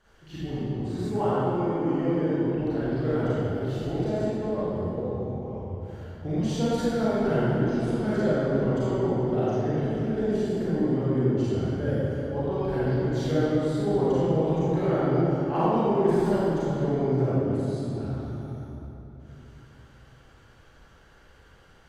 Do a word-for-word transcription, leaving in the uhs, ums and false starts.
기본 스스로 안 보내고 의견내는 것도 달리기가 가져오는데 기본이 사실 있더라고요. 어, 공시전 체크하는 달리기를 출석하지 않으면 결정을 먹고 나중에는 리플레이 시스템으로 운영되는 곳이 많은데 어떤 달리기는 지갑을 쓰고 결정 먹어서 쫓겨난 후 아무도 모르게 세상으로 잡혀오는 사람도 있었습니다.